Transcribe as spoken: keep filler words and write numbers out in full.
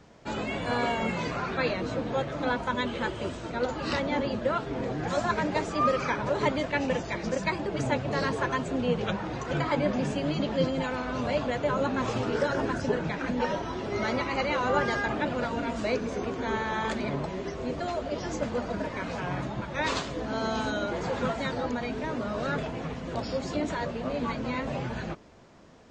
Uh, apa ya, support kelapangan hati. Kalau kitanya ridho, Allah akan kasih berkah. Allah hadirkan berkah. Berkah itu bisa kita rasakan sendiri. Kita hadir di sini dikelilingi orang-orang baik, berarti Allah kasih ridho, Allah kasih berkah. Gitu. Banyak akhirnya Allah datangkan orang-orang baik di sekitar, ya. Itu itu sebuah keberkahan. Maka uh, supportnya ke mereka bahwa fokusnya saat ini hanya